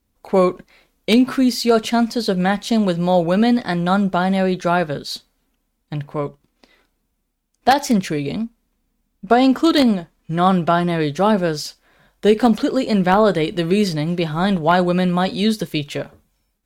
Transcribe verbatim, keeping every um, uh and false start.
quote, increase your chances of matching with more women and non-binary drivers, end quote. That's intriguing. By including non-binary drivers, they completely invalidate the reasoning behind why women might use the feature.